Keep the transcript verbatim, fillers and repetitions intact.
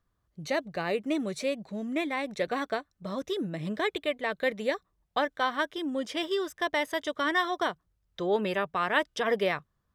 जब गाइड ने मुझे एक घूमने लायक जगह का बहुत ही महंगा टिकट लाकर दिया और कहा कि मुझे ही उसका पैसा चुकाना होगा तो मेरा पारा चढ़ गया।